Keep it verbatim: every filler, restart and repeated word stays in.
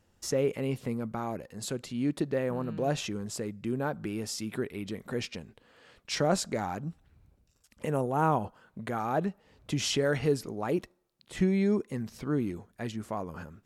say anything about it. And so to you today, I want to bless you and say, do not be a secret agent Christian. Trust God and allow God to share his light to you and through you as you follow him.